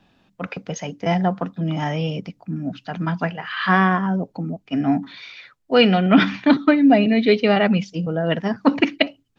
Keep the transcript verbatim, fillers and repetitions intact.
porque pues ahí te das la oportunidad de, de como estar más relajado, como que no, uy, no, no, no me imagino yo llevar a mis hijos, la verdad.